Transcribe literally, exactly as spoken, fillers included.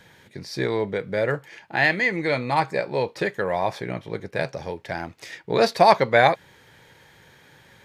You can see a little bit better. I am even going to knock that little ticker off so you don't have to look at that the whole time. Well, let's talk about